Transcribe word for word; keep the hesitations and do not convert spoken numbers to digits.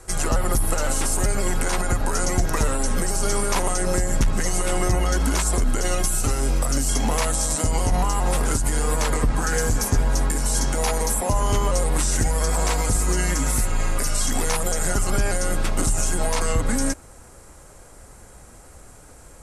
Driving a fast, a brand new damn in a brand new bag. Niggas ain't living like me, niggas ain't living like this, so damn shame. I need some oxygen, little mama, let's get her to breathe. If she don't wanna fall in love, but she wanna hold her sleeve. If she wearing her hands in the air, this what she wanna be.